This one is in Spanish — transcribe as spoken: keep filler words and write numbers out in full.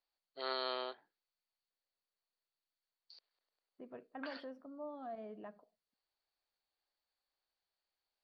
Mm, Sí, porque almuerzo es como eh, la, co-